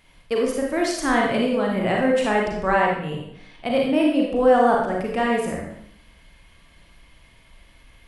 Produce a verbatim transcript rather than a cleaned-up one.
It was the first time anyone had ever tried to bribe me, and it made me boil up like a geyser.